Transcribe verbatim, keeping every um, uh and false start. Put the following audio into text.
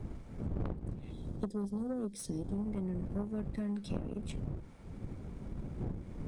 It was no more exciting than an overturned carriage.